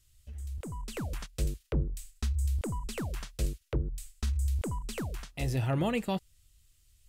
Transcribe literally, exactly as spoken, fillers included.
As a harmonic